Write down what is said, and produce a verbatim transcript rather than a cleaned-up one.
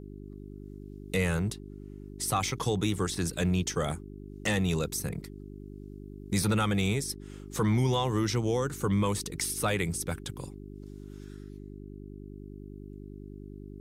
and Sasha Colby versus Anitra, any lip sync. These are the nominees for Moulin Rouge Award for Most Exciting Spectacle.